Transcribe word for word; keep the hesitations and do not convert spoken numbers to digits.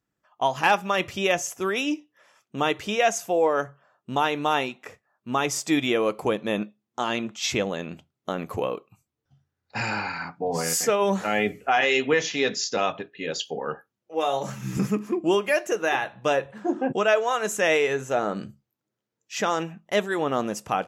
I'll have my P S three, my P S four, my mic, my studio equipment. I'm chillin', unquote. Ah, boy. So I I wish he had stopped at P S four. Well, we'll get to that, but what I want to say is, um, Sean, everyone on this podcast